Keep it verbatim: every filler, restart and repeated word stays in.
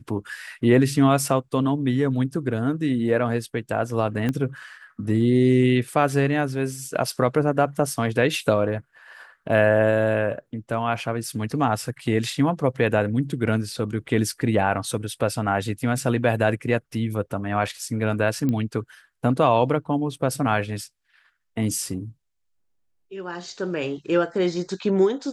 Tipo, e eles tinham essa autonomia muito grande e eram respeitados lá dentro de fazerem, às vezes, as próprias adaptações da história. É, então eu achava isso muito massa, que eles tinham uma propriedade muito grande sobre o que eles criaram, sobre os personagens, e tinham essa liberdade criativa também. Eu acho que se engrandece muito, tanto a obra como os personagens em si. Eu acho também. Eu acredito que muitos